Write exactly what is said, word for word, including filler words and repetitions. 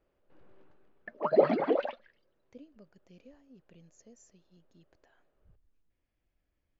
Три богатыря и принцесса Египта.